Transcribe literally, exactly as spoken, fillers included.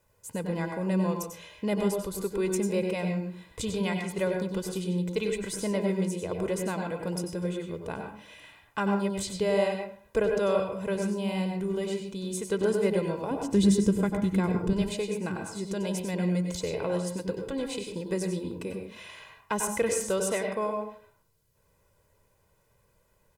nebo nějakou nemoc, nebo s postupujícím věkem přijde nějaký zdravotní postižení, který už prostě nevymizí a bude s náma do konce toho života. A mně přijde proto hrozně důležitý si tohle zvědomovat, to, že se to fakt týká úplně všech z nás, že to nejsme jenom my tři, ale že jsme to úplně všichni, bez výjimky. A skrz to se jako